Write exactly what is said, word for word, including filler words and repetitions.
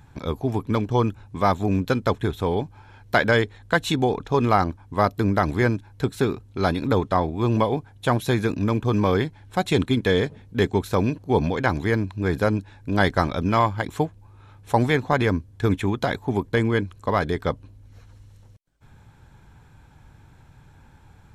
ở khu vực nông thôn và vùng dân tộc thiểu số. Tại đây, các chi bộ thôn làng và từng đảng viên thực sự là những đầu tàu gương mẫu trong xây dựng nông thôn mới, phát triển kinh tế để cuộc sống của mỗi đảng viên, người dân ngày càng ấm no, hạnh phúc. Phóng viên Khoa Điểm, thường trú tại khu vực Tây Nguyên có bài đề cập.